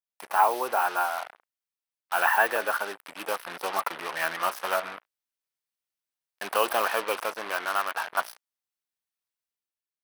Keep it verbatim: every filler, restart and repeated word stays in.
تتعود على على حاجة دخلت جديدة في نظامك اليوم. يعني مثلا انت قلت انا بحب التزم بان انا اعمل نفسي